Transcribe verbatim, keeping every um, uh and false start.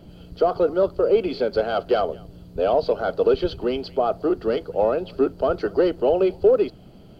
Chocolate milk for eighty cents a half gallon. They also have delicious green spot fruit drink, orange, fruit punch, or grape for only forty cents.